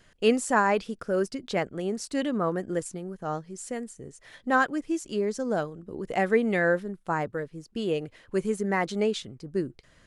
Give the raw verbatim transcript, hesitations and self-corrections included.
Inside, he closed it gently and stood a moment listening with all his senses, not with his ears alone, but with every nerve and fiber of his being, with his imagination to boot.